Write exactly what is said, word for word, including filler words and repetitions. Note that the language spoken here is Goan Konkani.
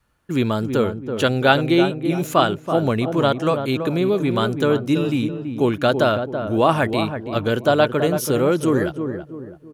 विमानतळ, चंगांगेई, इम्फाल हो मणिपूरांतलो एकमेव विमानतळ दिल्ली, कोलकाता, गुवाहाटी, अगरतला कडेन सरळ जोडला.